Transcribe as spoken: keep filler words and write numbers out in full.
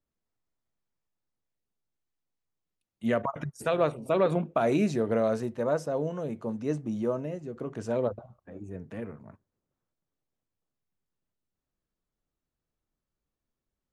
Y aparte, salvas, salvas un país, yo creo, así te vas a uno y con diez billones, yo creo que salvas un país entero, hermano.